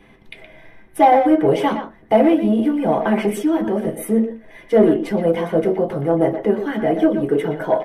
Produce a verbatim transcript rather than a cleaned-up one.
在微博上，白瑞怡拥有二十七万多粉丝，这里成为她和中国朋友们对话的又一个窗口。